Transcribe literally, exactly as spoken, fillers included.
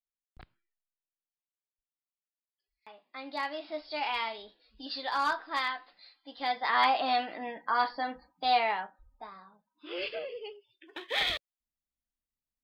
Hi, I'm Gabby's sister Abby. You should all clap because I am an awesome pharaoh. Bow.